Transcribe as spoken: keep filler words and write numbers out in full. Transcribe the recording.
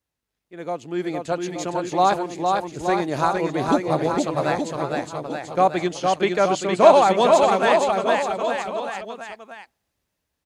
You know, God's moving and touching someone's life, life, the thing in your heart will be, I want some of that, some of that, some of that. God begins to speak over someone. Oh, I want some of that, I want some of that, I want some of that.